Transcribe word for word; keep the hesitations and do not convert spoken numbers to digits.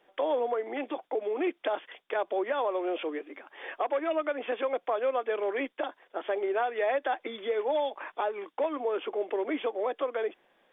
todos los movimientos comunistas que apoyaban a la Unión Soviética. Apoyó a la organización española terrorista, la sanguinaria ETA, y llegó al colmo de su compromiso con esta organización